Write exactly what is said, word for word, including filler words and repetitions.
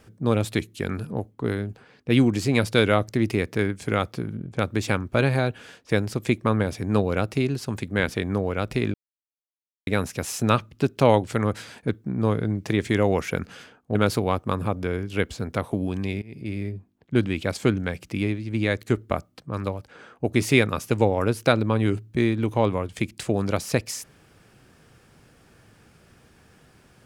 några stycken och eh, det gjordes inga större aktiviteter för att, för att bekämpa det här. Sen så fick man med sig några till som fick med sig några till. Ganska snabbt ett tag för no, ett, no, tre, fyra år sedan. Och det var så att man hade representation i, i Ludvikas fullmäktige via ett kuppat mandat. Och i senaste valet ställde man ju upp i lokalvalet, fick tvåhundrasex